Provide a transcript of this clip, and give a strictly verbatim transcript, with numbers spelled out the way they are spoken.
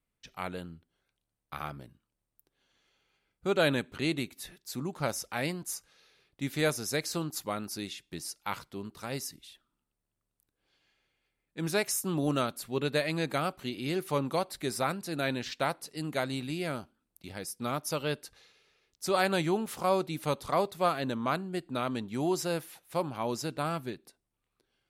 allen. Amen. Hört eine Predigt zu Lukas eins, die Verse sechsundzwanzig bis achtunddreißig. Im sechsten Monat wurde der Engel Gabriel von Gott gesandt in eine Stadt in Galiläa, die heißt Nazareth, zu einer Jungfrau, die vertraut war einem Mann mit Namen Josef vom Hause David.